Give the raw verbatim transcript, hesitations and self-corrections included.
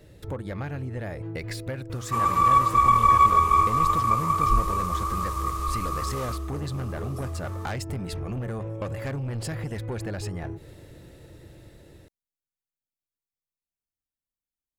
Por llamar a Liderae, expertos en habilidades de comunicación. En estos momentos no podemos atenderte. Si lo deseas, puedes mandar un WhatsApp a este mismo número o dejar un mensaje después de la señal.